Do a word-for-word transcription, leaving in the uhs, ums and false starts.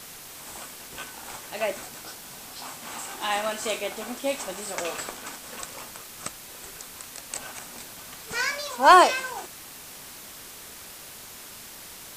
I got, I want to say I got different cakes, but these are old. Mommy, what?